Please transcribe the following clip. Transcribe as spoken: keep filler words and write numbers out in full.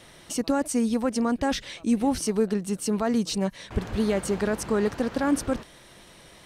ситуации его демонтаж и вовсе выглядит символично. Предприятие «Городской электротранспорт»